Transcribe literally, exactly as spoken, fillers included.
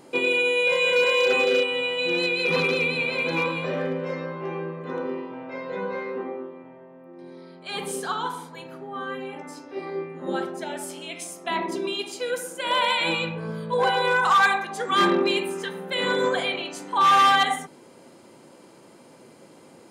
It's awfully quiet. What does he expect me to say? Where are the drum beats to fill in each pause?